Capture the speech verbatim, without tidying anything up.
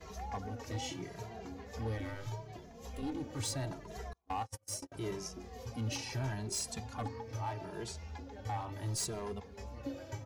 public this year, where eighty percent of their costs is insurance to cover drivers, um, and so the